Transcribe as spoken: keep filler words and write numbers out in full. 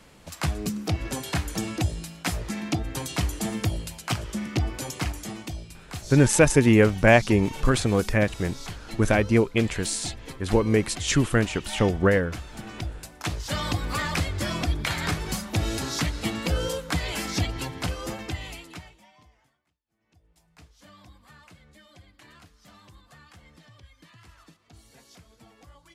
The necessity of backing personal attachment with ideal interests is what makes true friendships so rare.